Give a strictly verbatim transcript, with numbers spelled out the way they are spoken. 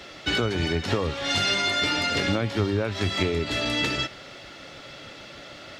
Director y director, no hay que olvidarse que